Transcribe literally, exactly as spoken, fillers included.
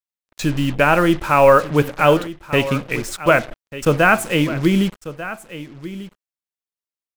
to the battery power without taking a sweat. So that's a really, so that's a really